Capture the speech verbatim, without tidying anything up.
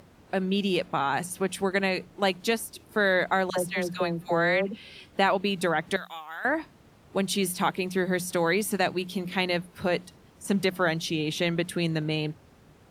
immediate boss, which we're going to, like, just for our listeners going forward, that will be Director R when she's talking through her story, so that we can kind of put some differentiation between the main